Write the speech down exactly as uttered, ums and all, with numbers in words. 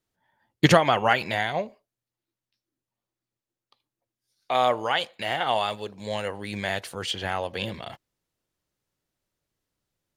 You're talking about right now? Uh, right now, I would want a rematch versus Alabama.